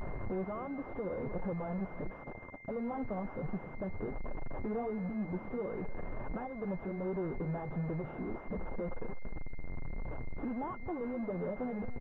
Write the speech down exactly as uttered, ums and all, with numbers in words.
He was armed with story, but her mind was fixed. And in life also, he suspected, he would always be the story, rather than its remoter imaginative issues that spoke her. He did not believe there were ever